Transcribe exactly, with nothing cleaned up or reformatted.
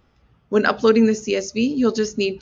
When uploading the C S V, you'll just need